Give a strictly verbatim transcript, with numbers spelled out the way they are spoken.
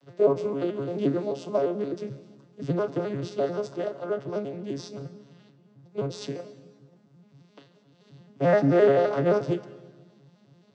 Digamos liability. If you not going to use like healthcare, I recommend this notes here. And uh, I don't think